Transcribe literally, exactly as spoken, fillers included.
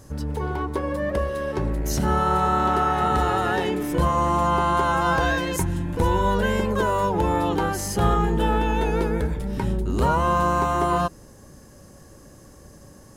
Time flies, pulling the world asunder. Love